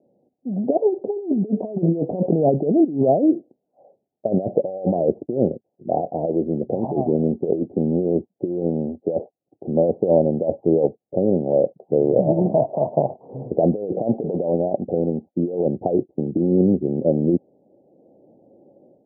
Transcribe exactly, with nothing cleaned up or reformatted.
that is kind of a big part of your company identity, right? And that's all my experience. I, I was in the painting wow. game for eighteen years doing just commercial and industrial painting work. So uh, I'm very comfortable going out and painting steel and pipes and beams and, and new